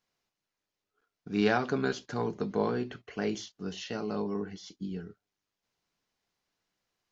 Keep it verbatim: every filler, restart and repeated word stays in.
The alchemist told the boy to place the shell over his ear.